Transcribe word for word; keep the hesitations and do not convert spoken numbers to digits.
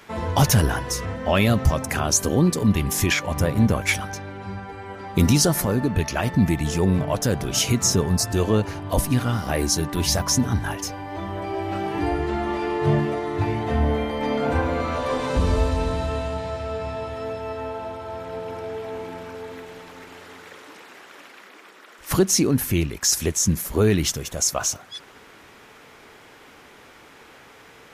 Otterland, euer Podcast rund um den Fischotter in Deutschland. In dieser Folge begleiten wir die jungen Otter durch Hitze und Dürre auf ihrer Reise durch Sachsen-Anhalt. Fritzi und Felix flitzen fröhlich durch das Wasser.